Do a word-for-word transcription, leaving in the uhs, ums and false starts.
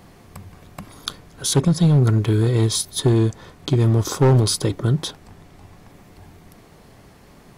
The second thing I'm going to do is to give a more formal statement.